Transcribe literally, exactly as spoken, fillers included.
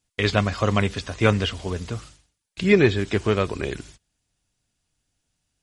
Es la mejor manifestación de su juventud. ¿Quién es el que juega con él?